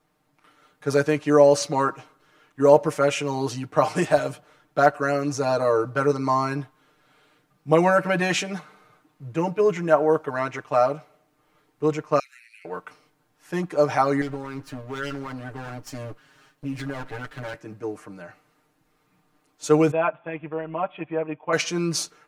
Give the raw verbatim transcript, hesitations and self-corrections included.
because I think you're all smart. You're all professionals. You probably have backgrounds that are better than mine. My one recommendation, don't build your network around your cloud. Build your cloud network. Think of how you're going to, where and when you're going to need your network to interconnect and build from there. So with that, thank you very much. If you have any questions